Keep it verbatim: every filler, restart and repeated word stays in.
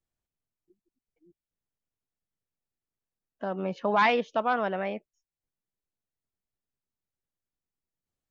طب مش هو عايش طبعا ولا ميت؟